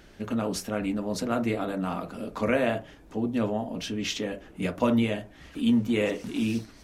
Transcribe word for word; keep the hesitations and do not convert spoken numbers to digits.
tylko na Australię, Nową Zelandię, ale na Koreę Południową, oczywiście Japonię, Indię i